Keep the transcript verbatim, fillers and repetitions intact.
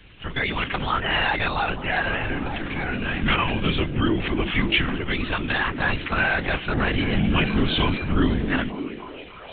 Okay, you want to come along? I got a lot of data. Now there's a brew for the future. To bring some back. Thanks. I got some right here. Microsoft Brew.